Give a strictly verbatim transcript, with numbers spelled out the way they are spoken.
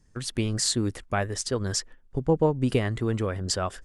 Being soothed by the stillness, Popopo began to enjoy himself.